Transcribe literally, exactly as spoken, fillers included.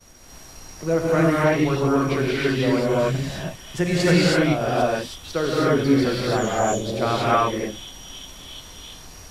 That a friend of mine was working at a church. He said he started uh, started doing research around his job.